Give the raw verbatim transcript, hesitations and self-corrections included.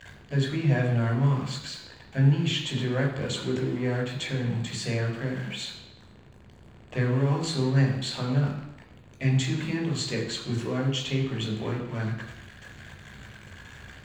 as we have in our mosques, a niche to direct us whither we are to turn to say our prayers. There were also lamps hung up, and two candlesticks with large tapers of white wax.